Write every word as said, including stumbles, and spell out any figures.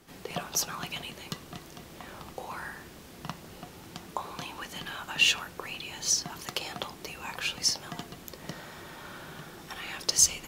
they don't smell like anything, or only within a, a short radius of the candle do you actually smell it. And I have to say that